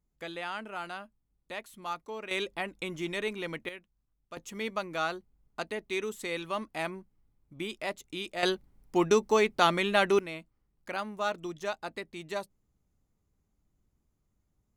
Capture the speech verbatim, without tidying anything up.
Kalyan Rana Texmaco rail and engineering limited, ਪੱਛਮੀ ਬੰਗਾਲ ਅਤੇ Thiruselvam M, B H E L, ਪੁਡੁਕੋਈ, Tamil Nadu ਨੇ ਕ੍ਰਮਵਾਰ ਦੂਜਾ ਅਤੇ ਤੀਜਾ